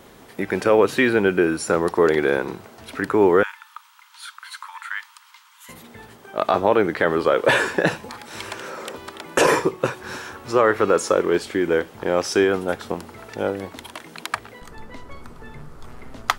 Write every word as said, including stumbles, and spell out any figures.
You can tell what season it is I'm recording it in. It's pretty cool, right? It's, it's a cool treat. I'm holding the camera sideways. Sorry for that sideways tree there. Yeah, I'll see you in the next one. Yeah, yeah.